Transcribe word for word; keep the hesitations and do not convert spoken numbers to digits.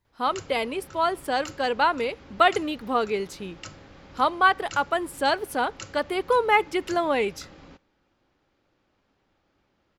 हम tennis ball सर्व करबामे बड्ड नीक भऽ गेल छी। हम मात्र अपन सर्वसँ कतेको मैच जितलहुँ अछि।